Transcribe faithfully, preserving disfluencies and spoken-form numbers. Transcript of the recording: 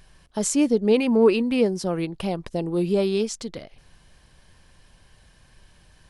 I see that many more Indians are in camp than were here yesterday.